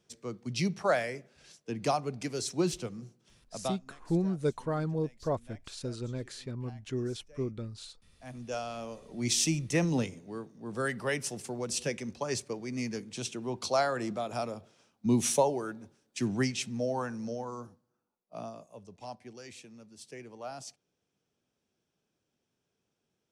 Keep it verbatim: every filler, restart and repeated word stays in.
Would you pray that God would give us wisdom about Seek whom the crime will profit, says an axiom of jurisprudence. And uh, we see dimly. We're, we're very grateful for what's taken place, but we need a, just a real clarity about how to move forward to reach more and more uh, of the population of the state of Alaska.